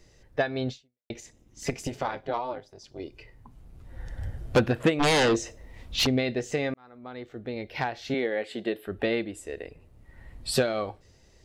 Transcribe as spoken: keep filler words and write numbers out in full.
that means she makes sixty-five dollars this week. But the thing is, she made the same amount of money for being a cashier as she did for babysitting. So